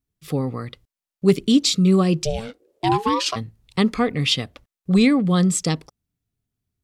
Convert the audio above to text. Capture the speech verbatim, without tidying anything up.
forward. With each new idea, innovation, and partnership, we're one step